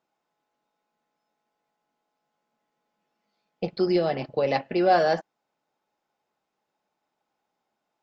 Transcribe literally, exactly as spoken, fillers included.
Estudió en escuelas privadas